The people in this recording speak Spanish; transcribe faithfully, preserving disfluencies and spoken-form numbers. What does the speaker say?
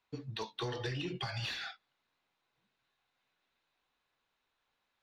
doctor Delio Panizza.